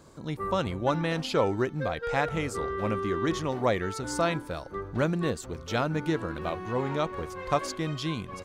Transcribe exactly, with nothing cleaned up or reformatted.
funny one-man show written by Pat Hazel, one of the original writers of Seinfeld. Reminisce with John McGivern about growing up with tough-skinned jeans